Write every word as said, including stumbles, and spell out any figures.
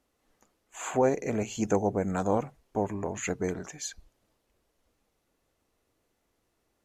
Fue elegido gobernador por los rebeldes.